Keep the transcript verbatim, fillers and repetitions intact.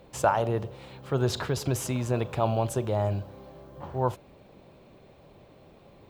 excited for this Christmas season to come once again. We're